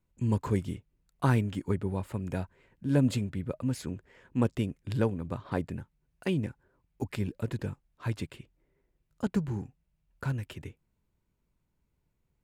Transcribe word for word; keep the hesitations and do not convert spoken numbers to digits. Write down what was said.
ꯃꯈꯣꯏꯒꯤ ꯑꯥꯏꯟꯒꯤ ꯑꯣꯏꯕ ꯋꯥꯐꯝꯗ ꯂꯝꯖꯤꯡꯕꯤꯕ ꯑꯃꯁꯨꯡ ꯃꯇꯦꯡ ꯂꯧꯅꯕ ꯍꯥꯏꯗꯨꯅ ꯑꯩꯅ ꯎꯀꯤꯜ ꯑꯗꯨꯗ ꯍꯥꯏꯖꯈꯤ, ꯑꯗꯨꯕꯨ ꯀꯥꯟꯅꯈꯤꯗꯦ!